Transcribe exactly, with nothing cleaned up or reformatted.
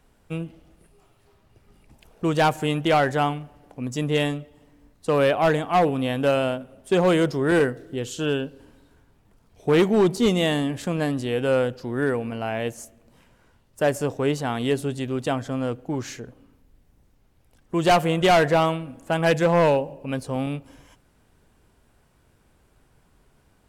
嗯，路加福音第二章，我们今天作为二零二五年的最后一个主日，也是回顾纪念圣诞节的主日，我们来再次回想耶稣基督降生的故事。路加福音第二章翻开之后，我们从